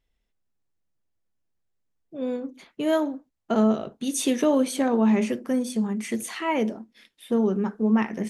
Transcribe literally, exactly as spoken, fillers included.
嗯，因为呃，比起肉馅儿，我还是更喜欢吃菜的，所以我买我买的